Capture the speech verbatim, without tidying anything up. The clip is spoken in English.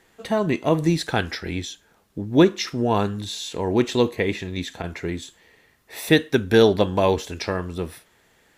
Tell me, of these countries, which ones or which location in these countries fit the bill the most in terms of